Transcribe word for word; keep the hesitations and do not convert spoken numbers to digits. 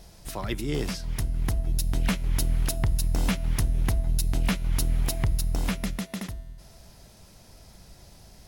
five years.